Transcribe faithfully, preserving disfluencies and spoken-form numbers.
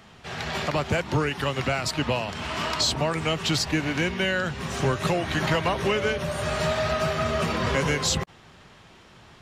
How about that break on the basketball? Smart enough, just get it in there where Cole can come up with it. And then